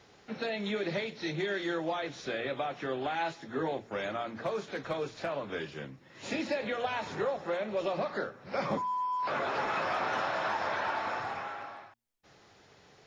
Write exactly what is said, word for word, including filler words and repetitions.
One thing you would hate to hear your wife say about your last girlfriend on Coast to Coast television. She said your last girlfriend was a hooker.